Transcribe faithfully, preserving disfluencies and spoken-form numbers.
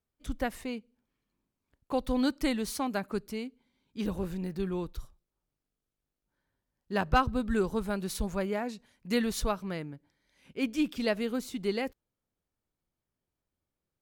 Tout à fait. Quand on ôtait le sang d'un côté, il revenait de l'autre. La Barbe-Bleue revint de son voyage dès le soir même et dit qu'il avait reçu des lettres